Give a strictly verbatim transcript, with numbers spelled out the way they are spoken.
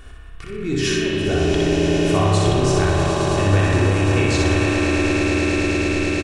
Be assured that fast was happy and went away hastily.